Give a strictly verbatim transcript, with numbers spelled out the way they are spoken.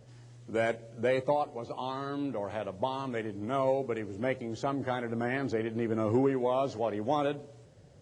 that they thought was armed or had a bomb. They didn't know, but he was making some kind of demands. They didn't even know who he was, what he wanted.